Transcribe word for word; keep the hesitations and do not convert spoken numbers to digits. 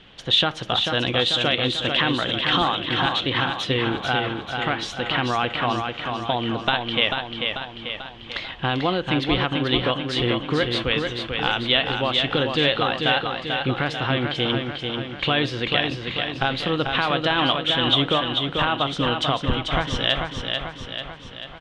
the shutter button and go straight into the camera. You can't. You actually have to um, press the camera icon on the back here. And one of the things we haven't really got to grips with um, yet is whilst you've got to do it like that, you can press the home key, closes again. Um, sort of the power down options, you've got power button on the top, and you press it.